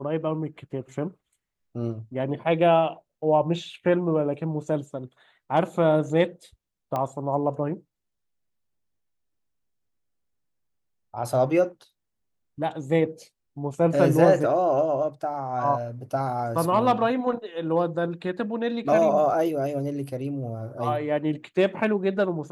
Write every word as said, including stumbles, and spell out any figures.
قريب قوي من الكتاب، فاهم؟ امم يعني حاجة، هو مش فيلم ولكن مسلسل. عارف ذات بتاع صنع الله إبراهيم؟ عسل ابيض. لا، ذات مسلسل آه اللي هو ذات اه ذات اه اه بتاع اه آه، بتاع صنع الله اسمه. إبراهيم ون- اللي هو ده الكاتب ونيلي اه كريم. اه ايوه ايوه نيلي كريم و... اه ايوه. يعني الكتاب حلو جدا